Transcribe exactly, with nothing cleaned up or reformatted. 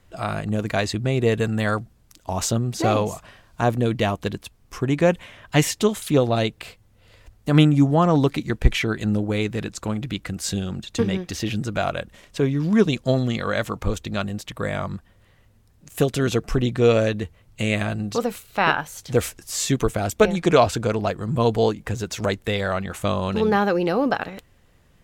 Uh, I know the guys who made it, and they're awesome. So nice. I have no doubt that it's pretty good. I still feel like, I mean, you want to look at your picture in the way that it's going to be consumed to mm-hmm. make decisions about it. So you really only are ever posting on Instagram. Filters are pretty good. And well, they're fast. They're super fast. But yeah. you could also go to Lightroom Mobile because it's right there on your phone. Well, and, now that we know about it.